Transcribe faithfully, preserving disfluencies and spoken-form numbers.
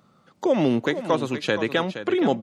Comunque, che cosa succede? Che a un primo